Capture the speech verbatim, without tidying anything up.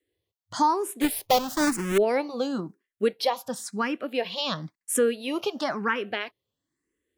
Pulse dispenses warm lube with just a swipe of your hand, so you can get right back